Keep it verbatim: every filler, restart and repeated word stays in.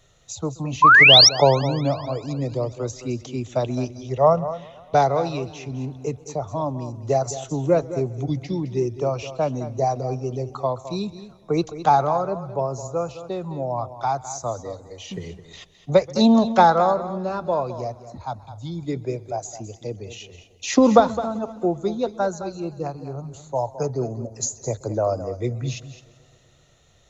محسوب میشه که در قانون آیین دادرسی کیفری ایران برای چنین اتهامی در صورت وجود داشتن دلایل کافی باید قرار بازداشت موقت صادر بشه و این قرار نباید تبدیل به وثیقه بشه. شوربختانه قوه قضاییه در ایران فاقد اون استقلاله و بیشتر